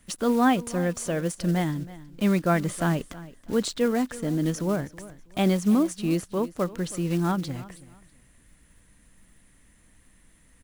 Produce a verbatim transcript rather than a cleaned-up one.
The lights are of service to man in regard to sight, which directs him in his works, and is most useful for perceiving objects.